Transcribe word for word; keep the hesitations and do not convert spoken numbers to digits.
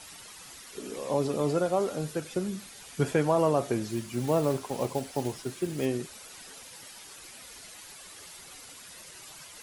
En, en général, Inception me fait mal à la tête. J'ai du mal à, le com- à comprendre ce film et